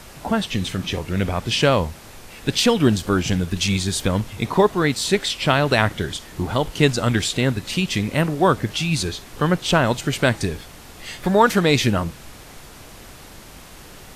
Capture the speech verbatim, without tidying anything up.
questions from children about the show. The children's version of the Jesus film incorporates six child actors who help kids understand the teaching and work of Jesus from a child's perspective. For more information on